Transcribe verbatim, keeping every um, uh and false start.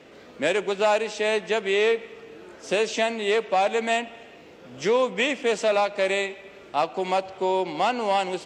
मेरी गुजारिश है, जब ये सेशन ये पार्लियामेंट जो भी फैसला करे हुकूमत को मन वन उस